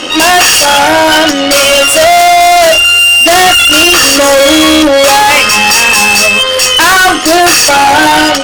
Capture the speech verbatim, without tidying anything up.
My son is it. Let me know right now. I'm good.